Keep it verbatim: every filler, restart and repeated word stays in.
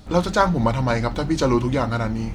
แล้วจะจ้างผมมาทำไมครับถ้าพี่จะรู้ทุกอย่างขนาดนี้